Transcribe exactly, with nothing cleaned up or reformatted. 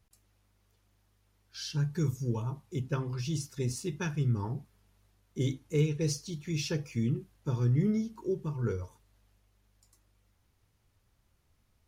Chaque voix est enregistrée séparément et est restituée chacune par un unique haut-parleur.